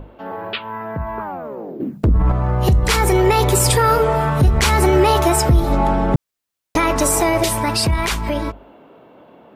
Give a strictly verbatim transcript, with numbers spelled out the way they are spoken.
It doesn't make us strong, it doesn't make us weak. Tied to service like shot free.